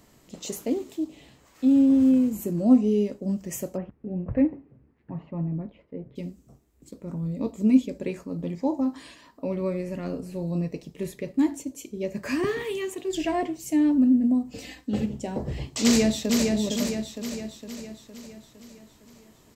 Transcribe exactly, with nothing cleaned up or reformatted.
Такі чистенькі. І зимові унти-сапоги. Унти. Ось вони, бачите, які суперові. От в них я приїхала до Львова. У Львові зразу вони такі плюс п'ятнадцять. І я така, а, я зараз жарюся, в мене нема взуття. І я ще, я ще, я ще, я ще, я ще, я ще, я ще.